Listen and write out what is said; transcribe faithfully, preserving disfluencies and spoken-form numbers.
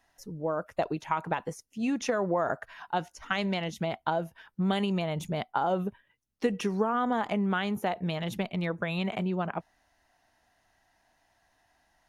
work that we talk about, this future work of time management, of money management, of the drama and mindset management in your brain, and you want to